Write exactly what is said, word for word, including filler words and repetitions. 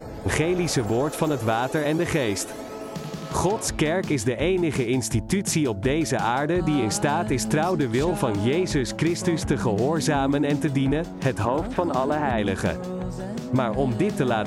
Evangelische woord van het water en de geest. Gods kerk is de enige institutie op deze aarde die in staat is trouw de wil van Jezus Christus te gehoorzamen en te dienen, het hoofd van alle heiligen. Maar om dit te laten